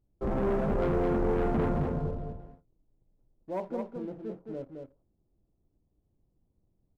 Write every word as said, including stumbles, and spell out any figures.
Welcome, Welcome to Mister Smith. Smith.